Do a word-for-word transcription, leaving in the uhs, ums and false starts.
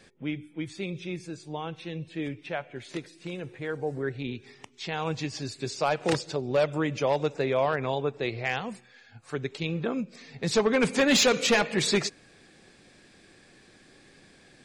We've, we've seen Jesus launch into chapter sixteen, a parable where he challenges his disciples to leverage all that they are and all that they have for the kingdom. And so we're going to finish up chapter six.